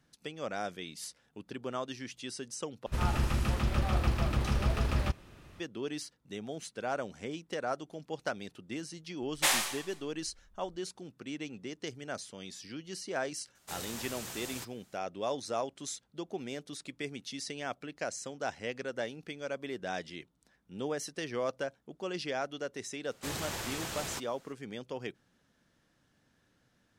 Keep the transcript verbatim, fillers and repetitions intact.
penhoráveis. O Tribunal de Justiça de São Paulo... devedores demonstraram reiterado comportamento desidioso dos devedores ao descumprirem determinações judiciais, além de não terem juntado aos autos documentos que permitissem a aplicação da regra da impenhorabilidade. No S T J, o colegiado da terceira turma deu parcial provimento ao recurso.